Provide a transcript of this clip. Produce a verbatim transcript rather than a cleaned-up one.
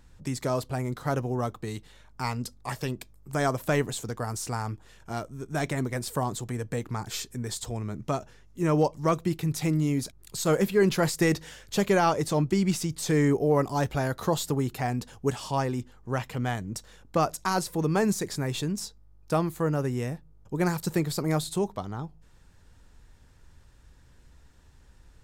These girls playing incredible rugby, and I think they are the favourites for the Grand Slam. Uh, their game against France will be the big match in this tournament. But you know what? Rugby continues. So if you're interested, check it out. It's on B B C Two or on iPlayer across the weekend. Would highly recommend. But as for the men's Six Nations, done for another year, we're going to have to think of something else to talk about now.